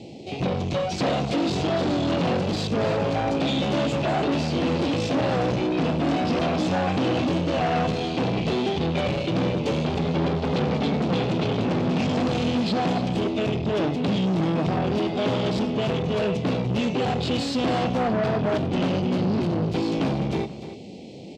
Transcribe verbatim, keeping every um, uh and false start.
You got yourself a home up in the hills.